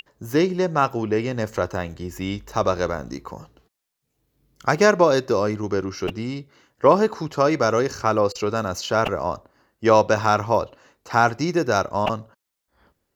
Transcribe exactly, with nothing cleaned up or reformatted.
ذیل مقوله نفرت انگیزی طبقه بندی کن. اگر با ادعایی روبرو شدی، راه کوتاهی برای خلاص شدن از شر آن یا به هر حال تردید در آن